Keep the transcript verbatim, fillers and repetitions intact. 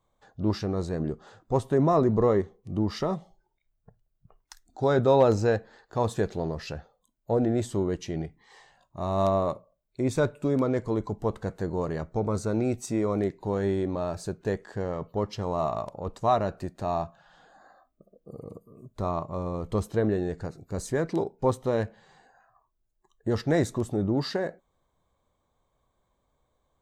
duše na zemlju. Postoji mali broj duša koje dolaze kao svjetlonoše. Oni nisu u većini. A, I sad tu ima nekoliko podkategorija. Pomazanici, oni kojima se tek počela otvarati ta, ta, to stremljenje ka, ka svjetlu. Postoje još neiskusne duše